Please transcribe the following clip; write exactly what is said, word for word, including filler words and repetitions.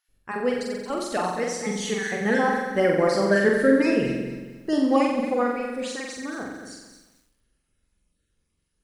I went to the post office, and sure enough, there was a letter for me. Been waiting for me for six months.